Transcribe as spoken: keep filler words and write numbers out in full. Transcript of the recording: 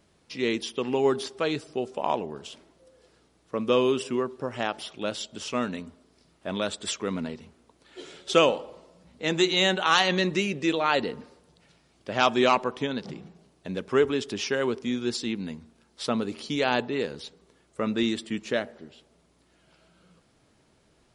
differentiates the Lord's faithful followers from those who are perhaps less discerning and less discriminating. So, in the end, I am indeed delighted to have the opportunity and the privilege to share with you this evening some of the key ideas from these two chapters.